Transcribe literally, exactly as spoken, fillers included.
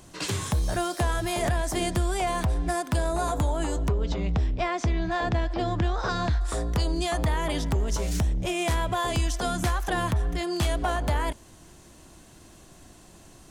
Руками разведу я над головою тучи. Я сильно так люблю, а ты мне даришь Гуччи. И я боюсь, что завтра ты мне подаришь